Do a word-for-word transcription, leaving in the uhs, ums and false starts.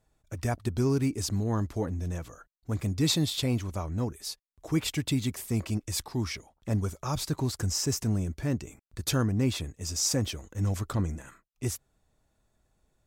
Adaptability is more important than ever. When conditions change without notice, quick strategic thinking is crucial. And with obstacles consistently impending, determination is essential in overcoming them. It's